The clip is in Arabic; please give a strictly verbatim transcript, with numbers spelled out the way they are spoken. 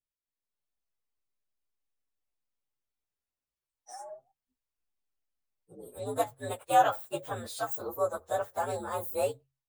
انك انك تعرف تفهم الشخص اللي فوقك، تعرف تتعامل معاه ازاي.